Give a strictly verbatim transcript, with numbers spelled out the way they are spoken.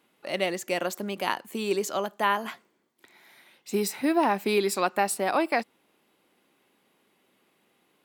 edelliskerrasta, mikä fiilis olla täällä? Siis hyvä fiilis olla tässä ja oikeasti